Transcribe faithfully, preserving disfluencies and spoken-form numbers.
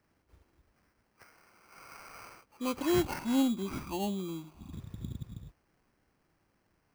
смотреть фильм бесстомный